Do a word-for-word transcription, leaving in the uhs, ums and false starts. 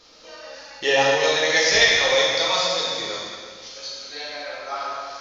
Y el ángulo tiene que ser noventa más setenta y dos.